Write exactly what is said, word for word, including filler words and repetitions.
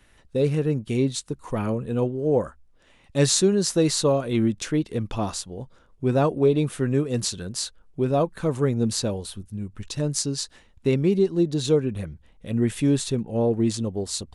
they had engaged the crown in a war. As soon as they saw a retreat impossible, without waiting for new incidents, without covering themselves with new pretenses, they immediately deserted him and refused him all reasonable support.